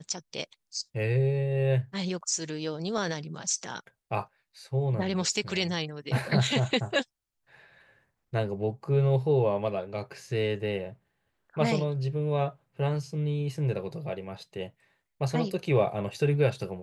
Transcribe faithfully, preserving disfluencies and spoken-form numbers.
っちゃって、ええ、はい、よくするようにはなりました。あ、そうなんで誰もしてくれすね。ないので。なんか僕の方はまだ学生で、まあはい。その自分はフランスに住んでたことがありまして、まあそはい。の時はあの一人暮らしとかも